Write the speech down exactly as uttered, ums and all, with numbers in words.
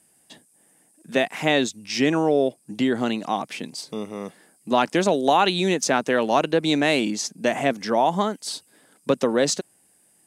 that has general deer hunting options. Mm-hmm. Like, there's a lot of units out there, a lot of W M As that have draw hunts, but the rest of